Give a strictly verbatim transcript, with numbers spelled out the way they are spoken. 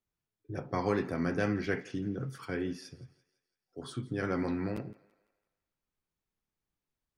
La parole est à Madame Jacqueline Fraysse, pour soutenir l'amendement.